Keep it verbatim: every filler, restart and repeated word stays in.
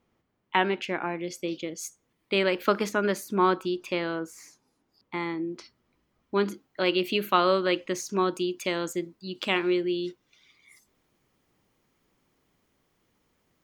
amateur artists, they just, they like focus on the small details, and once, like if you follow like the small details, it, you can't really